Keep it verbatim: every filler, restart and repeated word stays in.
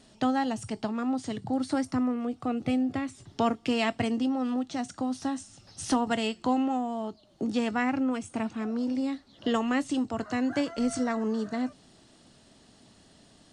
Todas las que tomamos el curso estamos muy contentas porque aprendimos muchas cosas sobre cómo llevar nuestra familia. Lo más importante es la unidad.